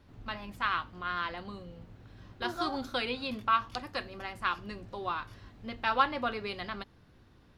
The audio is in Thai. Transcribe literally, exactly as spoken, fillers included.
แมลงสาบมาแล้วมึงแล้วคือมึงเคยได้ยินปะว่าถ้าเกิดมีแมลงสาบหนึ่งตัวในแปลว่าในบริเวณนั้นน่ะ